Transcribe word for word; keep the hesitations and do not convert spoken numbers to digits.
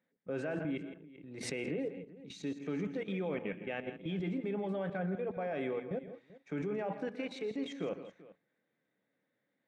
Özel bir liseydi. İşte çocuk da iyi oynuyor. Yani iyi dediğim benim o zaman halime göre bayağı iyi oynuyor. Çocuğun yaptığı tek şey de şu.